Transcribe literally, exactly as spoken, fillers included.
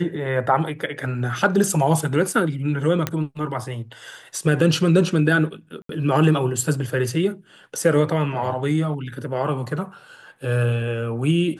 آه، اتعم- ك- كان حد لسه معاصر دلوقتي، الروايه مكتوبه من اربع سنين. اسمها دانشمان. دانشمان ده يعني المعلم او الاستاذ بالفارسيه، بس هي الروايه طبعا اه. عربيه واللي كاتبها عربي وكده. آه،